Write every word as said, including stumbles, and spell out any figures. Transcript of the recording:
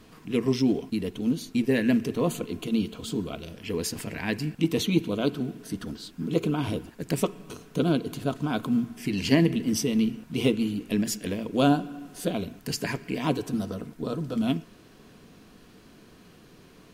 للرجوع إلى تونس إذا لم تتوفر إمكانية حصوله على جواز سفر عادي لتسوية وضعته في تونس. لكن مع هذا اتفق تمام الاتفاق معكم في الجانب الإنساني لهذه المسألة، وفعلا تستحق إعادة النظر وربما